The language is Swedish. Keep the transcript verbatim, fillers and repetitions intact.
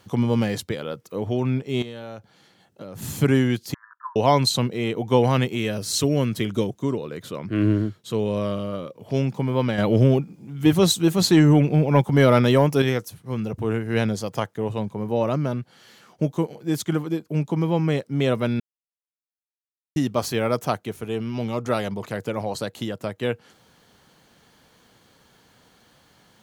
kommer vara med i spelet. Och hon är uh, fru till Gohan som är, och Gohan är son till Goku då liksom. Mm. Så uh, hon kommer vara med och hon, vi får vi får se hur hon, hon de kommer göra när jag inte är helt hundra på hur, hur hennes attacker och sånt kommer vara, men hon det skulle det, hon kommer vara med, mer av en ki-baserad attacker, för det är många av Dragon Ball karaktärer har så här ki-attacker.